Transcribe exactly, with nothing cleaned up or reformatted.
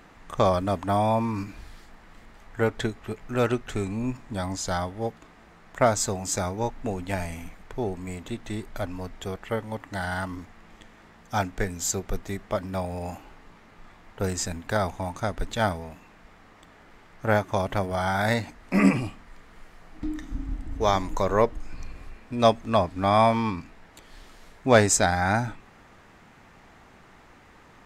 ขอนอบน้อมระลึกระลึกถึงอย่างสาวกพระสงฆ์สาวกหมู่ใหญ่ผู้มีทิฏฐิอันหมดจดและงดงามอันเป็นสุปฏิปันโนโดยสันก้าวของข้าพเจ้าและขอถวาย ความเคารพนอบนอบน้อมไหวสา